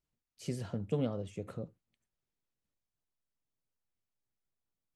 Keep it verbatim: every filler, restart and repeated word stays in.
其实很重要的学科。